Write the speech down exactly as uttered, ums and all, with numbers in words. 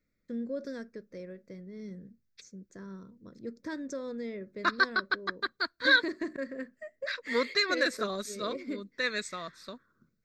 중고등학교 때 이럴 때는 진짜 막 육탄전을 맨날 하고 뭐 때문에 그랬었지. 싸웠어? 뭐 때문에 싸웠어?